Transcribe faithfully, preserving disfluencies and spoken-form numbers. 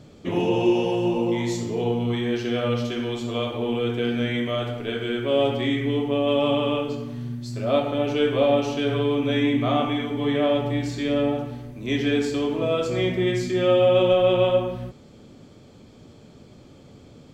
I slovo Ježe ašte vo zhlagoletenej mať prebevati vo vás, stracha, že vašeho nejmami ubojatися, niže soblазнитися.